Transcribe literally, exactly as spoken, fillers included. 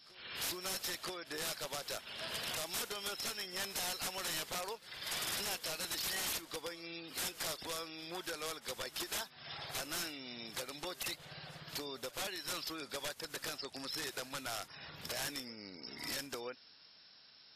suna ce kawai da ya kamata. Amma domin sanin yadda al'amuran ya faru, ina tare da shi shugaban yan kasuwan mu da lawal gabaki da a nan garin Bauchi. To da fari zan so ya gabatar da kansa kuma sai ya dan mana bayanin yadda wani